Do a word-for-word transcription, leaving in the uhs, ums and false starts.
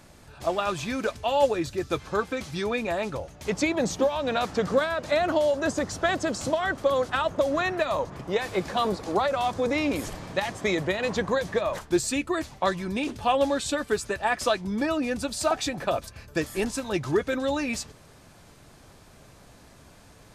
allows you to always get the perfect viewing angle. It's even strong enough to grab and hold this expensive smartphone out the window, yet it comes right off with ease. That's the advantage of GripGo. The secret? Our unique polymer surface that acts like millions of suction cups that instantly grip and release